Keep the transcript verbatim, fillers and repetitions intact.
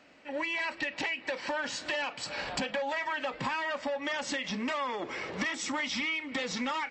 We have to take the first steps to deliver the powerful message, no, this regime does not